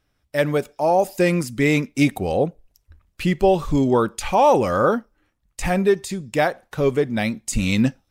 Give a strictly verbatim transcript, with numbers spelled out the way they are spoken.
And with all things being equal, people who were taller tended to get COVID nineteen